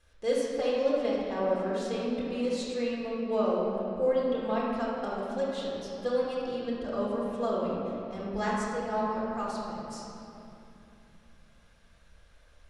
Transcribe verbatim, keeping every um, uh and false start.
This fatal event, however, seemed to be a stream of woe poured into my cup of afflictions, filling it even to overflowing, and blasting all my prospects.